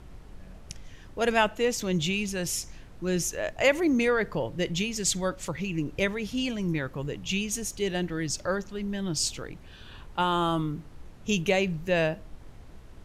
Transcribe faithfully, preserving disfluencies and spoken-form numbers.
What about this? When Jesus was, uh, every miracle that Jesus worked for healing, every healing miracle that Jesus did under his earthly ministry, um, he gave the